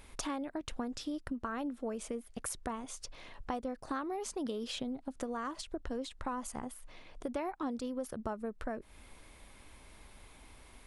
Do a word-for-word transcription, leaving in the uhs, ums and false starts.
ten or twenty combined voices expressed by their clamorous negation of the last proposed process that their Undi was above reproach.